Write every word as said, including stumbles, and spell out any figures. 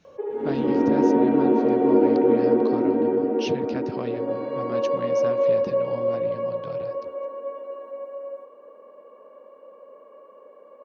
و یک تاثیر منفی واقعی روی همکارانمان، شرکت‌هایمان و مجموعه ظرفیت نوآوریمان دارد.